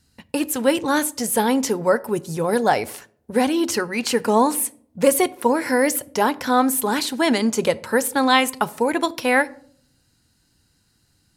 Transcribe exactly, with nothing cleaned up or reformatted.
It's weight loss designed to work with your life. Ready to reach your goals? Visit forhers.com slash women to get personalized, affordable care